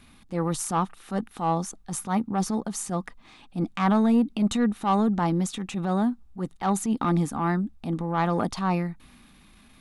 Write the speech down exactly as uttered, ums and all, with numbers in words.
There were soft footfalls, a slight rustle of silk, and Adelaide entered, followed by Mister Travilla, with Elsie on his arm, in bridal attire.